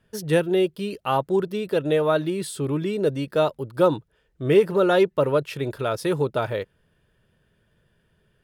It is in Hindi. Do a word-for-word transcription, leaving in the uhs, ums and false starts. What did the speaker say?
इस झरने की आपूर्ति करने वाली सुरुली नदी का उद्गम मेघमलाई पर्वत श्रृंखला से होता है।